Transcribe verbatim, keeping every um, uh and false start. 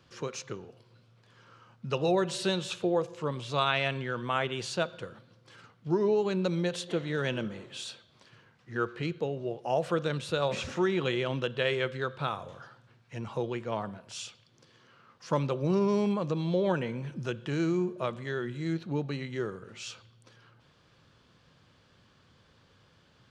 footstool. The Lord sends forth from Zion your mighty scepter. Rule in the midst of your enemies. Your people will offer themselves freely on the day of your power in holy garments. From the womb of the morning, the dew of your youth will be yours.